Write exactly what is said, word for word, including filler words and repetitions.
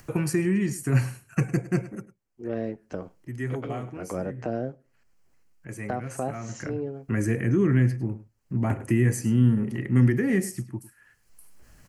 como ser jiu-jitsu, É, então. e derrubar eu Agora consigo. tá, Mas é tá engraçado, cara. facinho, né? Mas é, é duro, né? Tipo, bater assim. e- Meu medo é esse, tipo.